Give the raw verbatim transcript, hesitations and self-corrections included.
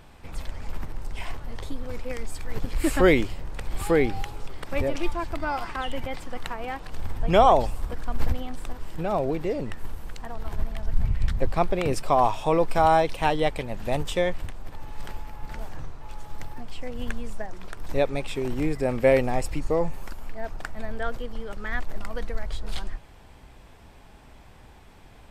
The key word here is free. Free. Free. Wait, yep. Did we talk about how to get to the kayak? Like no. The company and stuff? No, we didn't. I don't know any other company. The company is called Holokai Kayak and Adventure. Yeah. Make sure you use them. Yep, make sure you use them. Very nice people. Yep, and then they'll give you a map and all the directions on how